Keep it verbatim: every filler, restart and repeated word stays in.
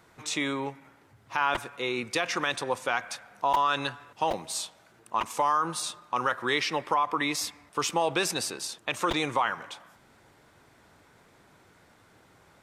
to have a detrimental effect on homes, on farms, on recreational properties, for small businesses, and for the environment.